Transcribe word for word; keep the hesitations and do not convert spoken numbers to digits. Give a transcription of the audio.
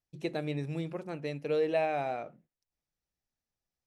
y que también es muy importante dentro de la,